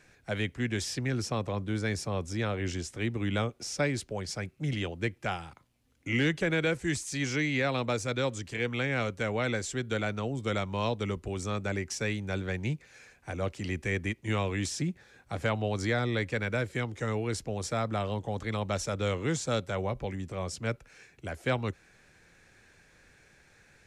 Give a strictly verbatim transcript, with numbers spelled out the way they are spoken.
avec plus de six mille cent trente-deux incendies enregistrés, brûlant seize virgule cinq millions d'hectares. Le Canada fustigé hier l'ambassadeur du Kremlin à Ottawa à la suite de l'annonce de la mort de l'opposant d'Alexeï Navalny, alors qu'il était détenu en Russie. Affaires mondiales, le Canada affirme qu'un haut responsable a rencontré l'ambassadeur russe à Ottawa pour lui transmettre la ferme